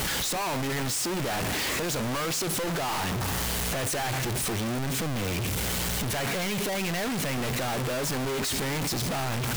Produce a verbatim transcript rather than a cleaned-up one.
Psalm, you're going to see that there's a merciful God that's active for you and for me. In fact, anything and everything that God does and we experience is by